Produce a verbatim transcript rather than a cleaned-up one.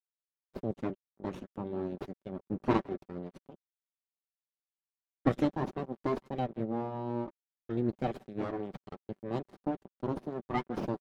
даже по-моему таким упоротым место. Защото основно това е било лимитация вярване в този момент, в който просто направо се